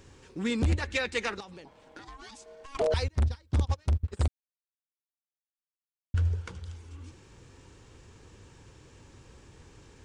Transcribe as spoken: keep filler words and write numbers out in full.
We need a caretaker government.